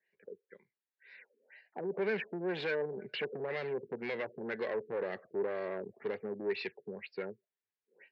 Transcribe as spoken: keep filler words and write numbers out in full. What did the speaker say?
z treścią. Ale powiem szczerze, że przekonała mnie podmowa samego autora, która która znajduje się w książce.